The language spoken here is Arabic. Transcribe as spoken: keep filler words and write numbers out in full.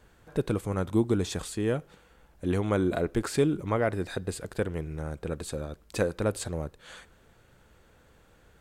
حتى تلفونات جوجل الشخصية اللي هم البيكسل ما قاعدة تتحدث أكتر من ثلاث سنوات